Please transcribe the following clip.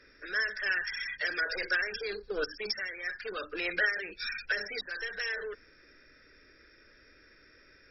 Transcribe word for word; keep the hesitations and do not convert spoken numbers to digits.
Maka mapepa ake hospitali yapiwa kule Bari basi tutadaru